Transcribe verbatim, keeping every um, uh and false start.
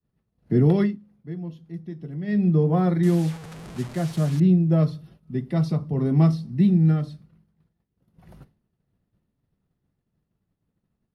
Pero hoy vemos este tremendo barrio de casas lindas, de casas por demás dignas,